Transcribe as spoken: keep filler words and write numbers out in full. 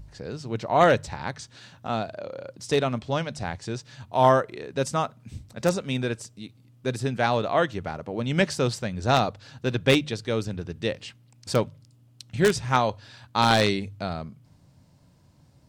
taxes, which are a tax, uh, state unemployment taxes are. That's not. It doesn't mean that it's that it's invalid to argue about it. But when you mix those things up, the debate just goes into the ditch. So here's how I um,